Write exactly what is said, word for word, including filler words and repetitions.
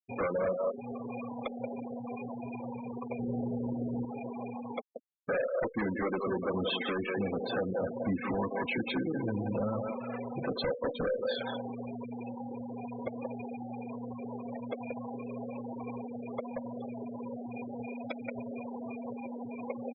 hope you enjoyed this little demonstration of a ten F B four picture tube, and uh, that's all for today.